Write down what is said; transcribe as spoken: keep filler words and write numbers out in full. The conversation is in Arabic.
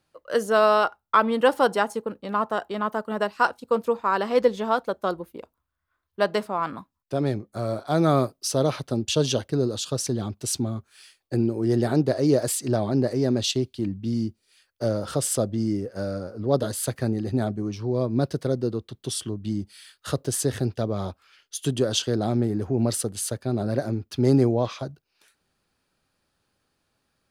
إذا عم ينرفض يعطيكن ينعطى ينعطاكم هيدا الحق، فيكن تروحوا على هيدي الجهات لتطالبوا فيها، لتدافعوا عنّا. تمام. آه، أنا صراحة بشجع كل الأشخاص اللي عم تسمع إنه يلي عندها أي أسئلة وعندها أي مشاكل ب آه، خاصة بالوضع السكني اللي هن عم بيواجهوها، ما تترددوا تتصلوا بخط الساخن تبع استوديو أشغال عامة اللي هو مرصد السكن على رقم ثمانية واحد